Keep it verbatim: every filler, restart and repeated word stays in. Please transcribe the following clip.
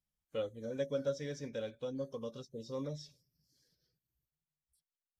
Pero al final de cuentas sigues interactuando con otras personas.